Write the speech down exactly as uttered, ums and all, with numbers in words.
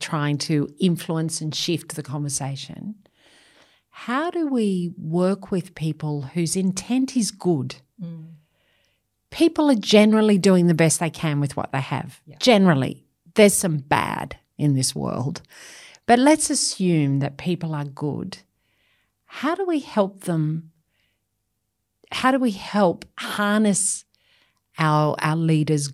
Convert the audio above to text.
trying to influence and shift the conversation. How do we work with people whose intent is good? Mm. People are generally doing the best they can with what they have. Yeah. Generally. There's some bad in this world. But let's assume that people are good. How do we help them? How do we help harness our, our leaders'